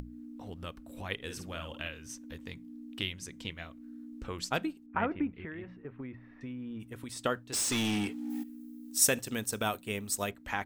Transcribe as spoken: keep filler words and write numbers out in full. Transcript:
holding up quite as well as I think games that came out post. I'd be I would be curious if we see if we start to see sentiments about games like Pac